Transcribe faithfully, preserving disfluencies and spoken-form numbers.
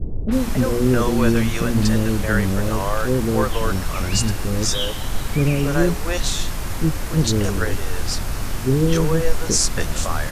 I don't know whether you intend to marry Bernard or Lord Coniston, he said, but I wish, whichever it is, joy of the Spitfire.